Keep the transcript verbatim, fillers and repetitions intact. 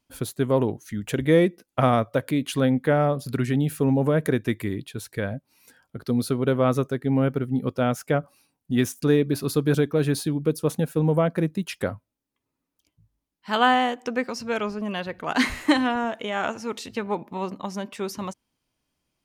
festivalu FutureGate a taky členka Sdružení filmové kritiky české. A k tomu se bude vázat taky moje první otázka. Jestli bys o sobě řekla, že jsi vůbec vlastně filmová kritička? Hele, to bych o sobě rozhodně neřekla. Já se určitě označuji sama